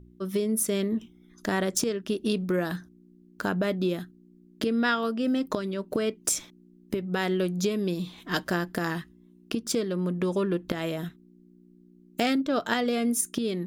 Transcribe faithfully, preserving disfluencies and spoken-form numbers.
Vincent karachiel ki Ibra Kabadia kimakogi me konyo kwet pi balo jami akaka ki celo muduku lutaya. Ento Alian Skin